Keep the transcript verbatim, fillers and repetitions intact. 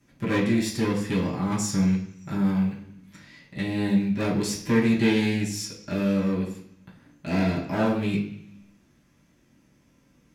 but I do still feel awesome. Um, and that was thirty days of uh, all meat